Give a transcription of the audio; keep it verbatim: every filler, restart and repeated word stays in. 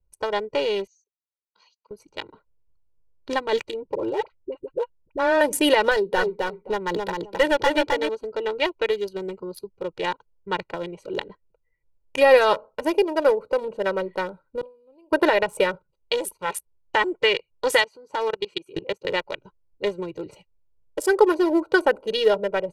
Restaurante es, ay, ¿cómo se llama? La Maltín Polar. Ah, sí, la malta. La La Malta. Malta. De esa también tenemos en Colombia, pero ellos venden como su propia marca venezolana. Claro, o sea que nunca me gustó mucho la malta. No, no le encuentro la gracia. Es bastante, o sea, es un sabor difícil, estoy de acuerdo. Es muy dulce. Son como esos gustos adquiridos, me parece.